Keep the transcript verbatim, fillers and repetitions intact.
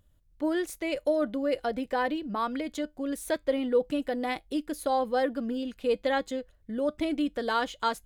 पुलस ते होर दुए अधिकारी मामले च कुल सत्तरें लोकें कन्नै इक सौ वर्ग मील खेतरा च लोथें दी तलाश आस्तै